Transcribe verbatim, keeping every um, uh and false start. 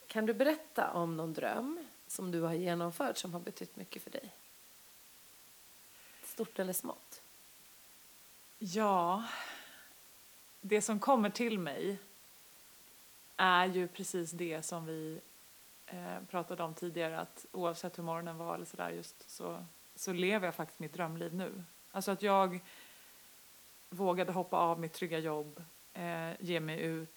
Kan du berätta om någon dröm som du har genomfört som har betytt mycket för dig? Stort eller smått? Ja, det som kommer till mig är ju precis det som vi eh, pratade om tidigare. Att oavsett hur morgonen var eller sådär just så, så lever jag faktiskt mitt drömliv nu. Alltså att jag vågade hoppa av mitt trygga jobb, eh, ge mig ut